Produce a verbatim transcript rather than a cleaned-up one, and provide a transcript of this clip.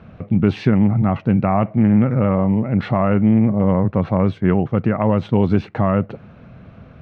ein bisschen nach den Daten äh, entscheiden. Äh, das heißt, wie hoch wird die Arbeitslosigkeit?